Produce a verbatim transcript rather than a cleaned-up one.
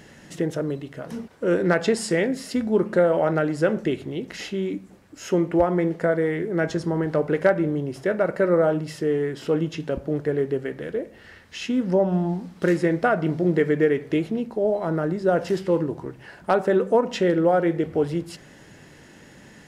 asistența medicală. În acest sens, sigur că o analizăm tehnic și sunt oameni care în acest moment au plecat din minister, dar cărora li se solicită punctele de vedere și vom prezenta din punct de vedere tehnic o analiză a acestor lucruri. Altfel, orice luare de poziție